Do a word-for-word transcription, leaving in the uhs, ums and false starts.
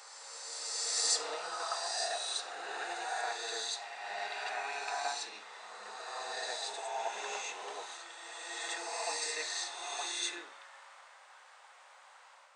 Explain the concepts of limiting factors and carrying capacity in the context of population growth. two point six point two